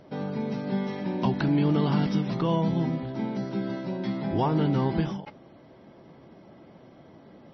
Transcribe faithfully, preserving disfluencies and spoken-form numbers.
O communal heart of gold, one and all behold.